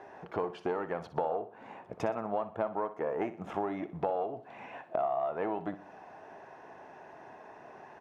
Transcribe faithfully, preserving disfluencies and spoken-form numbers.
coach there against Bow. ten and one Pembroke, eight and three Bow. Uh, they will be